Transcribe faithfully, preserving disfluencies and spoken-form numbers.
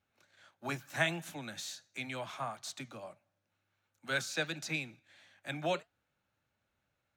with thankfulness in your hearts to God. Verse seventeen, and what